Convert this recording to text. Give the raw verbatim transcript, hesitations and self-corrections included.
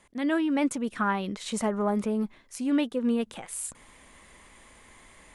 And I know you meant to be kind, she said, relenting, so you may give me a kiss.